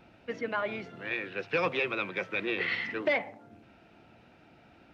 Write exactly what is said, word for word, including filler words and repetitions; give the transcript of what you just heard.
Monsieur Marius. Oui, j'espère bien, Madame Castanier. Ben,